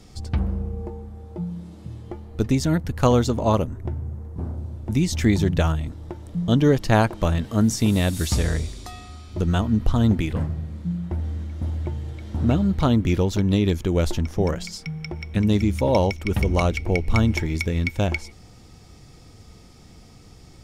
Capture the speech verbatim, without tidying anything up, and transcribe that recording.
But these aren't the colors of autumn. These trees are dying, under attack by an unseen adversary, the mountain pine beetle. Mountain pine beetles are native to western forests, and they've evolved with the lodgepole pine trees they infest.